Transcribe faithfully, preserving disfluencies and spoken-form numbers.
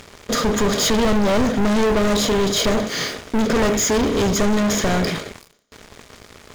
Pour Thierry Amiel, Mario Baracchia, Nicolas Tsé et Damien Sargue.